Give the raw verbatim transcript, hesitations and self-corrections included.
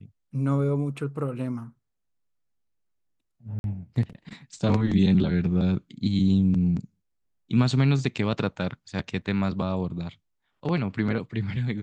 No veo mucho el problema. Mm, Está muy bien, la verdad. Y, mm, y más o menos de qué va a tratar, o sea, qué temas va a abordar. O bueno, primero, primero